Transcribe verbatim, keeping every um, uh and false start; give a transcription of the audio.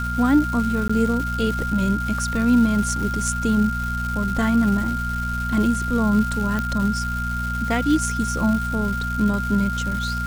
One of your little ape men experiments with steam or dynamite and is blown to atoms. That is his own fault, not nature's.